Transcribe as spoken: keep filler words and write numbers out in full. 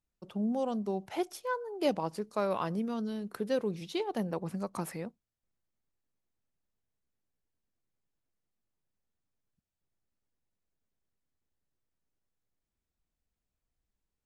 동물원도 폐지하는 게 맞을까요? 아니면은 그대로 유지해야 된다고 생각하세요?